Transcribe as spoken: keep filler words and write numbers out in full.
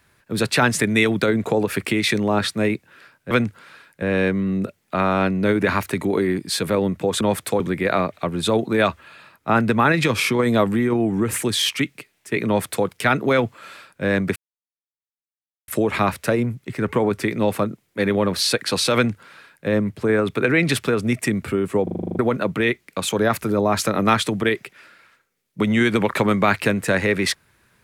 It was a chance to nail down qualification last night. Um, and now they have to go to Seville and Posinoff to probably get a, a result there. And the manager showing a real ruthless streak, taking off Todd Cantwell um, before half time. He could have probably taken off any one of six or seven um, players. But the Rangers players need to improve, Rob. They want a break, or sorry, after the last international break, we knew they were coming back into a heavy